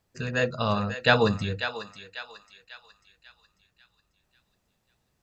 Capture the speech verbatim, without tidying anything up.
तो लगता है अ, क्या बोलती है क्या बोलती है क्या बोलती है क्या बोलती है क्या बोलती है क्या बोलती है